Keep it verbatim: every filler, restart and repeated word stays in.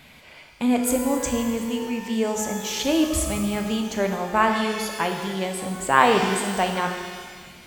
And it simultaneously reveals and shapes many of the internal values, ideas, anxieties, and dynamics